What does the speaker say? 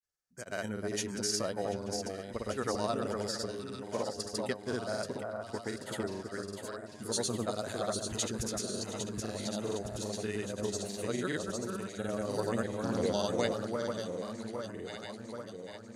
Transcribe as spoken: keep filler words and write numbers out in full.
that innovation cycle, but I heard a lot of us to get to that breakthrough. There's also about how the patients handle failure, you know, we're going a long way.